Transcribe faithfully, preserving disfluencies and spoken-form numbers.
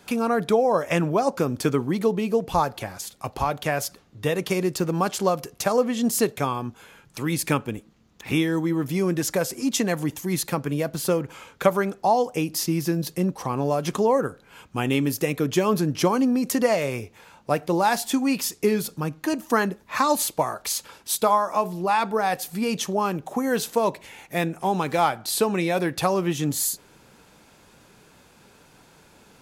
on our door, and welcome to the Regal Beagle Podcast, a podcast dedicated to the much-loved television sitcom Three's Company. Here we review and discuss each and every Three's Company episode, covering all eight seasons in chronological order. My name is Danko Jones, and joining me today, like the last two weeks, is my good friend Hal Sparks, star of Lab Rats, V H one, Queer as Folk, and oh my god, so many other television